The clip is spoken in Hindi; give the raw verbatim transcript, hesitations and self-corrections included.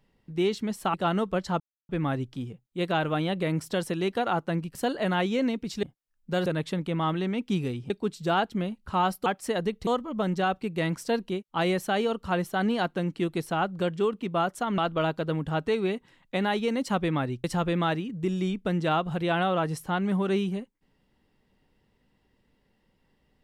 देश में सात ठिकानों पर छापेमारी की है। ये कार्रवाइयां गैंगस्टर से लेकर आतंकी सल एन आई ए ने पिछले दर्ज कनेक्शन के मामले में की गई है। कुछ जांच में खास तौर से अधिक तौर पर पंजाब के गैंगस्टर के आई एस आई और खालिस्तानी आतंकियों के साथ गठजोड़ की बात सामने बड़ा कदम उठाते हुए एन आई ए ने छापेमारी की। छापेमारी दिल्ली, पंजाब, हरियाणा और राजस्थान में हो रही है।